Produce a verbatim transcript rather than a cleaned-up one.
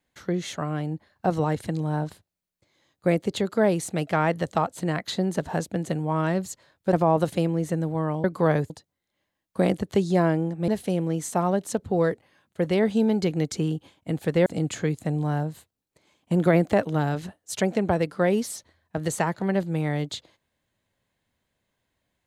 true shrine of life and love. Grant that your grace may guide the thoughts and actions of husbands and wives, but of all the families in the world, for growth. Grant that the young may the family solid support for their human dignity and for their in truth and love. And grant that love, strengthened by the grace of the sacrament of marriage,